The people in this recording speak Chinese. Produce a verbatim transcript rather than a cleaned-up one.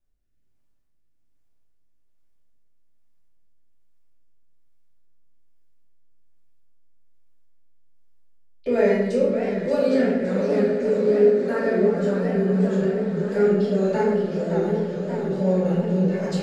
对，你就不过你想，比方说，就是大概玩下来，可能就是刚刚你提到的大屏的，然后然后爬墙。